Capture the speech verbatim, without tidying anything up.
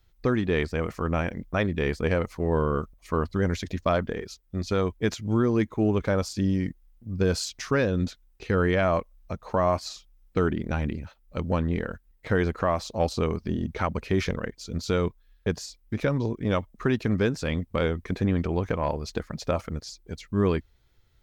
thirty days. They have it for ninety days. They have it for, for three hundred sixty-five days. And so it's really cool to kind of see this trend carry out across thirty, ninety, uh, one year, carries across also the complication rates. And so it's becomes, you know, pretty convincing by continuing to look at all this different stuff. And it's, it's really